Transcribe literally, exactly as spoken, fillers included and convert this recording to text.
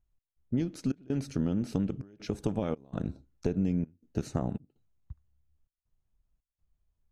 Mutes little instruments on the bridge of the wire line, deadening the sound.